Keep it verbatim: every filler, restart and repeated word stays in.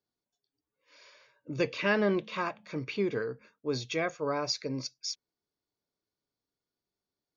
The Canon Cat computer was Jeff Raskin's